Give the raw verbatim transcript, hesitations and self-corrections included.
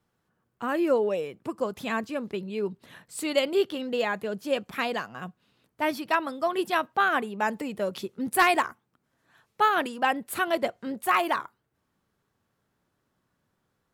哎呦喂，不过听众朋友，虽然你已经掠到这个歹人啊，但是甲问讲你这百二万对倒去，毋知啦。百二万藏诶着毋知啦。